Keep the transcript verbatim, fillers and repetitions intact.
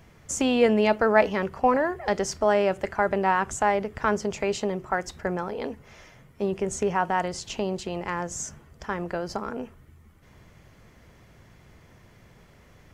See in the upper right-hand corner a display of the carbon dioxide concentration in parts per million. And you can see how that is changing as time goes on.